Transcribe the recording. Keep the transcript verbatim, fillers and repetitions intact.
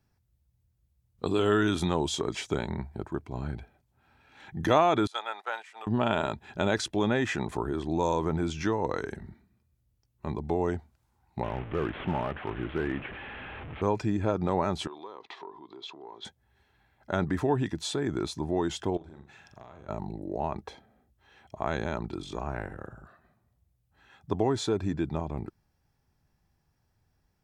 "There is no such thing," it replied. "God is an invention of man, an explanation for his love and his joy." And the boy, while very smart for his age, felt he had no answer left for who this was. And before he could say this, the voice told him, "I am want. I am desire." The boy said he did not understand.